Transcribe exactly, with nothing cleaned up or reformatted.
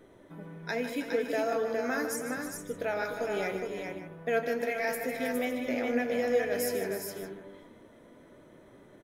Ha dificultado aún más, más tu trabajo diario, pero te entregaste fielmente a una vida de oración.